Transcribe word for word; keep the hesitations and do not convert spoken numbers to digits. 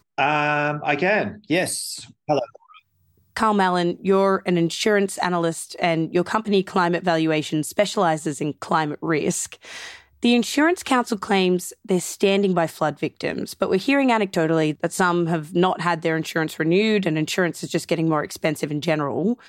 Um, I can, yes. Hello. Carl Mallon, you're an insurance analyst and your company Climate Valuation specialises in climate risk. The Insurance Council claims they're standing by flood victims, but we're hearing anecdotally that some have not had their insurance renewed and insurance is just getting more expensive in general.